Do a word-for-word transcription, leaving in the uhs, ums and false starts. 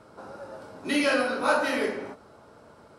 நீங்கள் பார்த்தீர்கள்